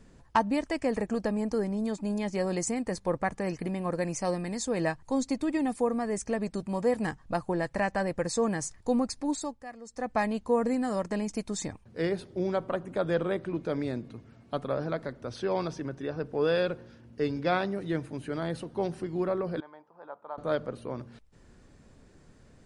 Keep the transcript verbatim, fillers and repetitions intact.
Advierte que el reclutamiento de niños, niñas y adolescentes por parte del crimen organizado en Venezuela constituye una forma de esclavitud moderna bajo la trata de personas, como expuso Carlos Trapani, coordinador de la institución. Es una práctica de reclutamiento a través de la captación, asimetrías de poder, engaño, y en función a eso configura los elementos de la trata de personas.